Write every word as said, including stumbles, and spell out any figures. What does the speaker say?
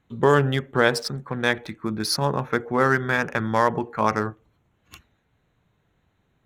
Born New Preston, Connecticut, the son of a quarryman and marble cutter.